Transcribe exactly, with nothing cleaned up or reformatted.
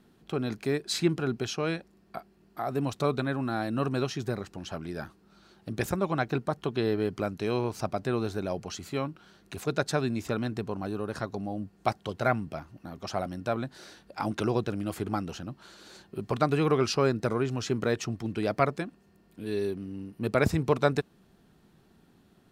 en el que siempre el P S O E ha, ha demostrado tener una enorme dosis de responsabilidad. Empezando con aquel pacto que planteó Zapatero desde la oposición, que fue tachado inicialmente por Mayor Oreja como un pacto trampa, una cosa lamentable, aunque luego terminó firmándose, ¿no? Por tanto, yo creo que el P S O E en terrorismo siempre ha hecho un punto y aparte. Eh, me parece importante